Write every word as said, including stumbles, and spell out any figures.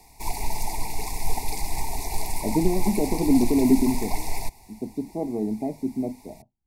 اكيد انت هتاخد البطولة ليك انت انت بتتفرج، انت عايز تتمتع.